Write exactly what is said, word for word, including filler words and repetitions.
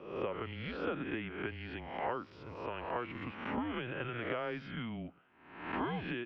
Uh, I mean, you said that they've been using hearts and selling hearts, which was proven, and then the guys who proved it